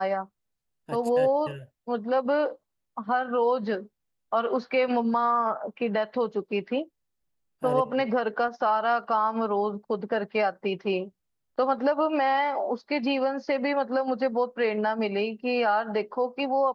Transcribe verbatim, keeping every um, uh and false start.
आया। तो अच्छा वो अच्छा। मतलब हर रोज, और उसके मम्मा की डेथ हो चुकी थी, तो वो अपने अरे घर का सारा काम रोज खुद करके आती थी। तो मतलब मैं उसके जीवन से भी मतलब मुझे बहुत प्रेरणा मिली कि यार देखो कि वो